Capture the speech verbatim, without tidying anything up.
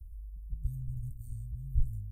Veo por donde, veo por donde.